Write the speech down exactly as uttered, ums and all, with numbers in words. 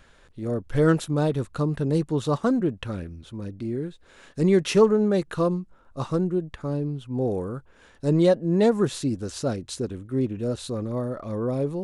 Your parents might have come to Naples a hundred times, my dears, and your children may come a hundred times more, and yet never see the sights that have greeted us on our arrival.